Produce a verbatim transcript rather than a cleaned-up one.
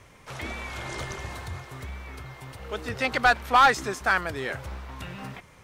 What do you think about flies this time of the year?